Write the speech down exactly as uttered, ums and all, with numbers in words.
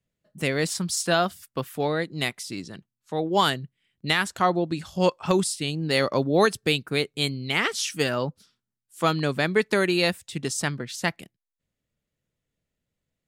there is some stuff before next season. For one, NASCAR will be ho- hosting their awards banquet in Nashville from November thirtieth to December second.